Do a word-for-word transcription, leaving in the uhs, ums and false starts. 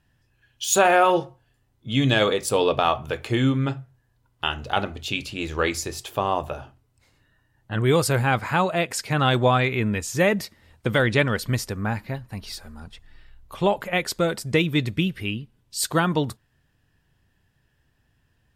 Sale! You know it's all about the Coombe and Adam Paciotti's racist father. And we also have How X Can I Y in this Z, the very generous Mister Macca, thank you so much, clock expert David B P, scrambled